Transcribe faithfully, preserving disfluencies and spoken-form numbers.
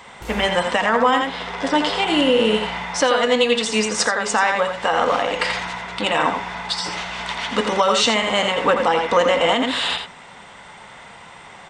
him in the thinner one. There's my kitty. So, and then you would just use the scrubby side with the, like, you know, with the lotion, and it would like blend it in.